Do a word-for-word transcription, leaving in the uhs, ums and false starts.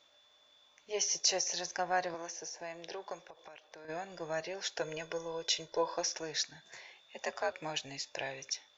Я сейчас разговаривала со своим другом по порту, и он говорил, что мне было очень плохо слышно. Это как можно исправить?